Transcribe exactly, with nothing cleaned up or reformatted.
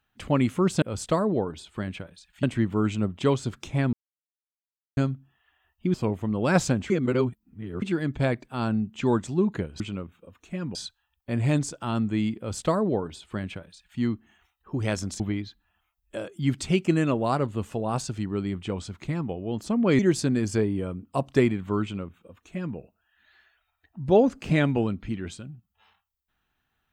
twenty-first century Star Wars franchise, century version of Joseph Campbell. He was so from the last century, a major impact on George Lucas' version of, of Campbell's, and hence on the uh, Star Wars franchise. If you, who hasn't seen movies, uh, you've taken in a lot of the philosophy, really, of Joseph Campbell. Well, in some ways, Peterson is a um, updated version of, of Campbell. Both Campbell and Peterson